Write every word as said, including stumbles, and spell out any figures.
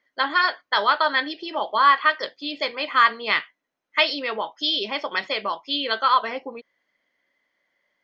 แล้วถ้า แต่ว่าตอนนั้นที่พี่บอกว่า ถ้าเกิดพี่เซ็นไม่ทันเนี่ย ให้อีเมลบอกพี่ ให้ส่งเมสเซจบอกพี่ แล้วก็เอาไปให้คุณ วิ